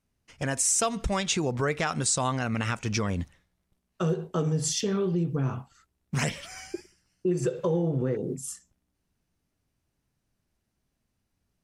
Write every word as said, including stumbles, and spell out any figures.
And at some point, she will break out into song, and I'm going to have to join. Uh, uh, Miss Sheryl Lee Ralph. Right. is always